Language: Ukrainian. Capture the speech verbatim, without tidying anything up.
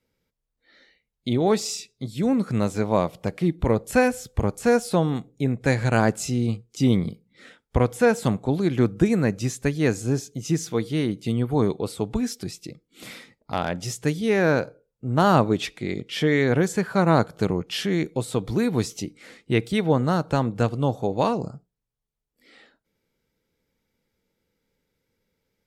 І ось Юнг називав такий процес процесом інтеграції тіні. Процесом, коли людина дістає зі своєї тіньової особистості, а дістає навички, чи риси характеру, чи особливості, які вона там давно ховала,